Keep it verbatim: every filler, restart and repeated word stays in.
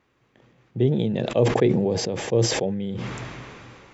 Being in an earthquake was a first for me.